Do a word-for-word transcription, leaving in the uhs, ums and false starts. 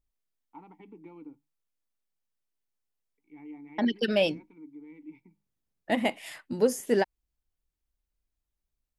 انا بحب الجو ده. يعني يعني هي انا دي من كمان. الهوايات اللي بتجيبها لي. بص،